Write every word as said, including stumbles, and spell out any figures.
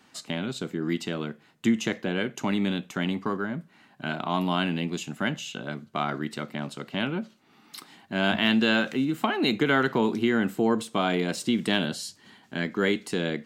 Canada. So if you're a retailer, do check that out. twenty minute training program uh, online in English and French uh, by Retail Council of Canada. Uh, and uh, you finally a good article here in Forbes by uh, Steve Dennis, a great uh,